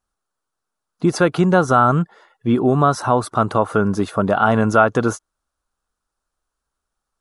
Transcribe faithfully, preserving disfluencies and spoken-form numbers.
Die zwei Kinder sahen, wie Omas Hauspantoffeln sich von der einen Seite des